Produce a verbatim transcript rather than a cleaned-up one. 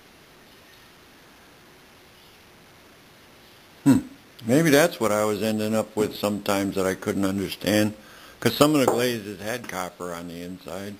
Hmm. Maybe that's what I was ending up with sometimes that I couldn't understand. Because some of the glazes had copper on the inside.